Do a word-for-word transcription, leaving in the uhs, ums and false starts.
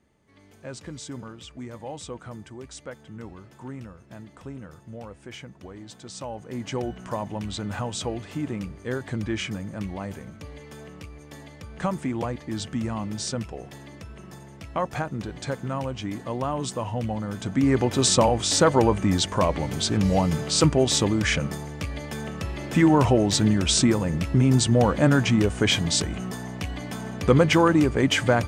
As consumers, we have also come to expect newer, greener, and cleaner, more efficient ways to solve age-old problems in household heating, air conditioning, and lighting. Comfy Light is beyond simple. Our patented technology allows the homeowner to be able to solve several of these problems in one simple solution. Fewer holes in your ceiling means more energy efficiency. The majority of H V A C